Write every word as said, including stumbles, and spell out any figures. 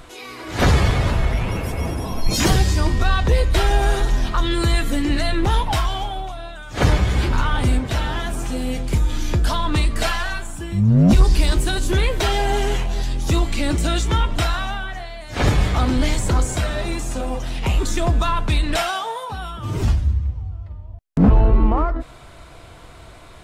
I'm living in my own world. I am plastic, call me classic. You can't touch me there, you can't touch my body unless I say so. Ain't your Bobby, no.